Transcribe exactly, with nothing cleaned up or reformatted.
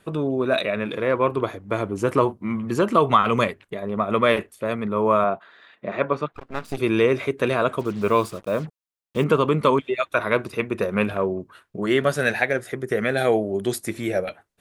برضه لا يعني القرايه برضه بحبها، بالذات لو بالذات لو معلومات، يعني معلومات فاهم اللي هو، يعني احب اثقف نفسي في اللي هي الحته ليها علاقه بالدراسه فاهم. انت طب انت قول لي ايه اكتر حاجات بتحب تعملها و... وايه مثلا الحاجه اللي بتحب تعملها ودوست فيها بقى؟